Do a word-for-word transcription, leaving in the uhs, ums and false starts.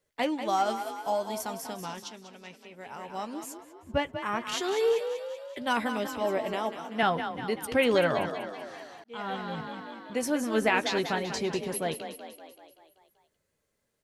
I love all these songs so much and one of my favorite albums, but actually not her most well-written album. No, it's pretty literal. Um, this was was actually funny too because like